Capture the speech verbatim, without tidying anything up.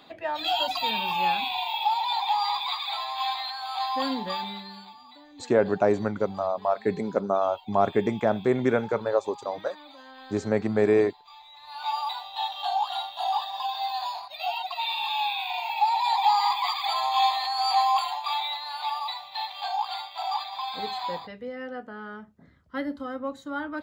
Hep yanlış basıyoruz ya. Dın dın. उसकी advertisement करना, marketing करना, मार्केटिंग कैंपेन भी रन करने का सोच रहा हूँ मैं, जिसमें कि मेरे Üç tepe bir arada. Hadi toy box'u ver bak.